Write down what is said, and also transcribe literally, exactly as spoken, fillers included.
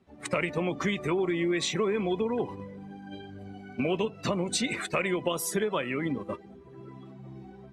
二人とも悔いておるゆえ城へ戻ろう。戻った後、二人を罰すればよいのだ。